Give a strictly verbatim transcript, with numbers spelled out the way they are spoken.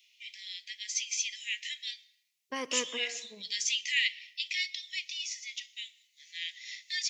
那个信息的话，他们对对对，父母的心态应该都会第一时间就帮我们啊。那其